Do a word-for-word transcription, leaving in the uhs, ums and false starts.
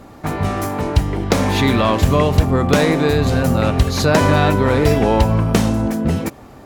She lost both of her babies in the Second Great War.